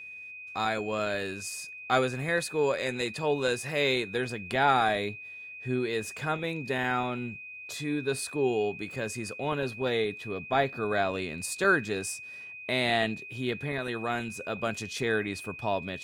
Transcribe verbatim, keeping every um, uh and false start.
I was I was in hair school, and they told us, hey, there's a guy who is coming down to the school because he's on his way to a biker rally in Sturgis, and he apparently runs a bunch of charities for Paul Mitchell.